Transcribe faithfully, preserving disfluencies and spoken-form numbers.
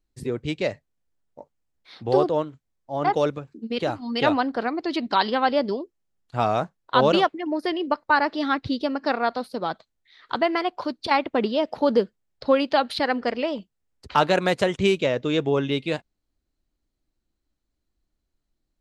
दियो, ठीक है? बहुत तो ऑन ऑन कॉल पर मेरा क्या मेरा क्या मन कर रहा है मैं तुझे गालियां वालियां दूं। हाँ अब भी और अपने मुंह से नहीं बक पा रहा कि हाँ ठीक है मैं कर रहा था उससे बात। अबे मैंने खुद चैट पढ़ी है खुद, थोड़ी तो अब शर्म कर ले। अगर मैं चल ठीक है तो ये बोल रही है कि